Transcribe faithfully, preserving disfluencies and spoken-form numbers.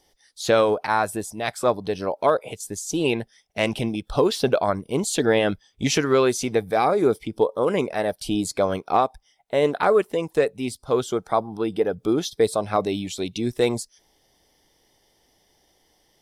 So as this next level digital art hits the scene and can be posted on Instagram, you should really see the value of people owning N F Ts going up. And I would think that these posts would probably get a boost based on how they usually do things.